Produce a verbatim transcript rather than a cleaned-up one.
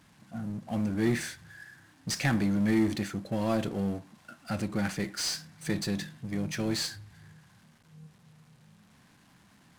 um, on the roof. This can be removed if required, or other graphics fitted of your choice.